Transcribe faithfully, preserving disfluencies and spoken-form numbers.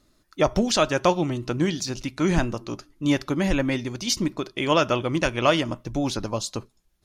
Ja puusad ja tagumint on üldiselt ikka ühendatud, nii et kui mehele meeldivad istmikud, ei ole tal ka midagi laiemate puusade vastu.